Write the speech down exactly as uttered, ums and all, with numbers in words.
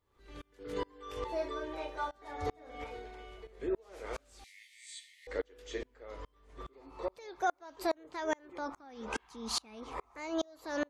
czerwonego była raz taka dziewczynka, którą ko... Tylko posprzątałem pokoik dzisiaj. Aniu,